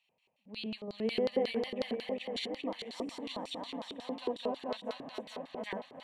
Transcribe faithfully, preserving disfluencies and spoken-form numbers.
We live